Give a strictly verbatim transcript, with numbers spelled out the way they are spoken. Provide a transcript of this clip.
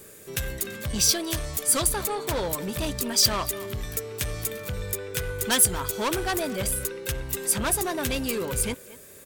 一緒に操作方法を見ていきましょう。まずはホーム画面です。さまざまなメニューを選択